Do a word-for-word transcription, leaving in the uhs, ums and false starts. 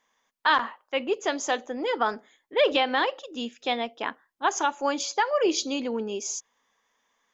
Ah, tagi d tamsalt-nniḍen. D agama i k-id-yefkan akka, ɣas ɣef wannect-a ur yecni lewnis.